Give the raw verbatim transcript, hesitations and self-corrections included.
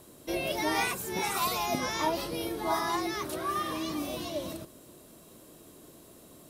Christmas, everyone.